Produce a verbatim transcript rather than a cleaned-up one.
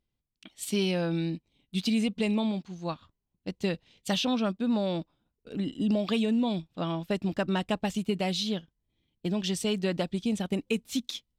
c'est euh, d'utiliser pleinement mon pouvoir. En fait, euh, ça change un peu mon, mon rayonnement, enfin, en fait, mon, ma capacité d'agir. Et donc, j'essaye de, d'appliquer une certaine éthique